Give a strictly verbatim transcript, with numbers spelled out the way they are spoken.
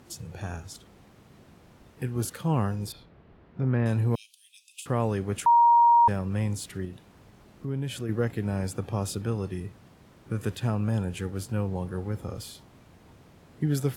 and passed. It was Carnes, the man who operated the trolley which down Main Street, who initially recognized the possibility that the town manager was no longer with us. He was the